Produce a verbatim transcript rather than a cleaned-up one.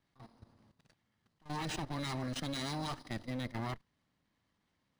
Todo eso con la evolución de aguas que tiene que ver